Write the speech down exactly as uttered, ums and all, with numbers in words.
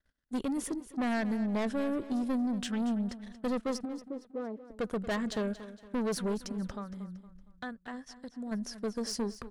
The innocent man never even dreamed that it was not his wife but the badger who was waiting upon him, and asked at once for the soup